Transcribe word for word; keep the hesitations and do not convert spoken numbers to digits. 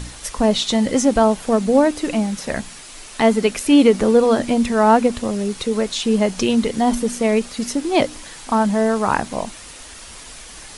This question Isabelle forbore to answer, as it exceeded the little interrogatory to which she had deemed it necessary to submit on her arrival.